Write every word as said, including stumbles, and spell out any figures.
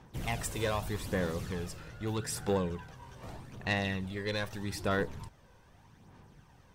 X to get off your Sparrow, because you'll explode. And you're gonna have to restart.